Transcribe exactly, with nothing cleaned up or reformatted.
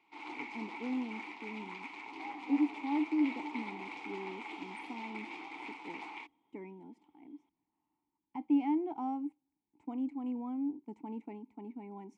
an alien experience. It was hard for me to get to know my peers and find support during those times. At the end of twenty twenty-one, the twenty twenty to twenty twenty-one